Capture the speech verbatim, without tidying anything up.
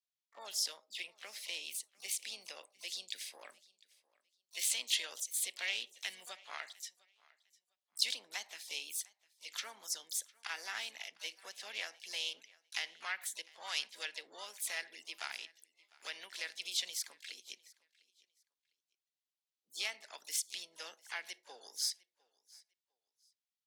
Also, during prophase, the spindle begins to form. The centrioles separate and move apart. During metaphase, the chromosomes align at the equatorial plane and marks the point where the whole cell will divide, when nuclear division is completed. The end of the spindle are the poles.